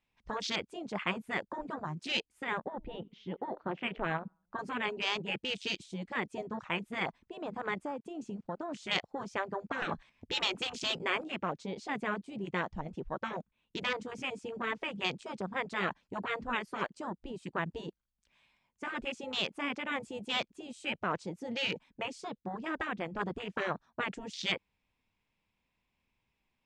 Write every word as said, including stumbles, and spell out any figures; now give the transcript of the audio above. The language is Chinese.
同时禁止孩子共用玩具、私人物品、食物和睡床。工作人员也必须时刻监督孩子，避免他们在进行活动时互相拥抱，避免进行难以保持社交距离的团体活动。一旦出现新冠肺炎确诊患者，有关托儿所就必须关闭。最后提醒你，在这段期间继续保持自律，没事不要到人多的地方，外出时